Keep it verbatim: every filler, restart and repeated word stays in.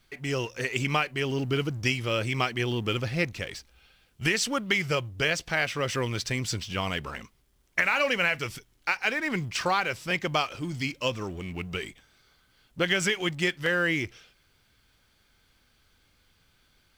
Be a, he might be a little bit of a diva. He might be a little bit of a head case. This would be the best pass rusher on this team since John Abraham. And I don't even have to th- I, I didn't even try to think about who the other one would be, because it would get very